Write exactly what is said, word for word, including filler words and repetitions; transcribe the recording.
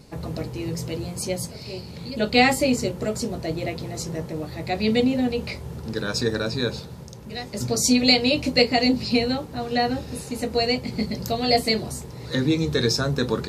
Ha compartido experiencias, okay. Lo que hace es el próximo taller aquí en la ciudad de Oaxaca. Bienvenido, Nick. Gracias, gracias. ¿Es posible, Nick, dejar el miedo a un lado? Si se puede, ¿cómo le hacemos? Es bien interesante porque